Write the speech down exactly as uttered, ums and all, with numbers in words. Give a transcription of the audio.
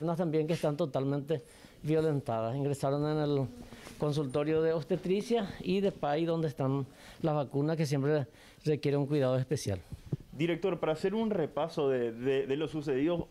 También que están totalmente violentadas. Ingresaron en el consultorio de obstetricia y de P A I, donde están las vacunas que siempre requieren un cuidado especial. Director, para hacer un repaso de, de, de lo sucedido,